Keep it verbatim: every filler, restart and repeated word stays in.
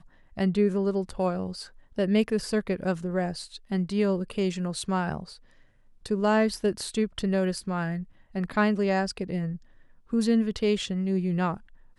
and do the little toils that make the circuit of the rest, and deal occasional smiles to lives that stoop to notice mine, and kindly ask it in, whose invitation knew you not,